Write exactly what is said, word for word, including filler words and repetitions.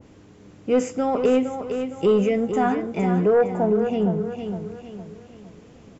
Yusno is Asian Tan and Loh Kong Heng.